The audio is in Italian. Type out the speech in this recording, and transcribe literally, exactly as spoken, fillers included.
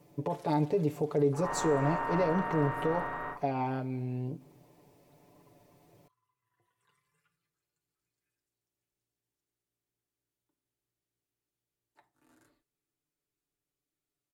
importante di focalizzazione ed è un punto um,